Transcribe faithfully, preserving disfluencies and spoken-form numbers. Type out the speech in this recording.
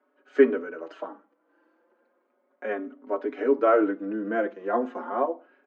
vinden we er wat van. En wat ik heel duidelijk nu merk in jouw verhaal,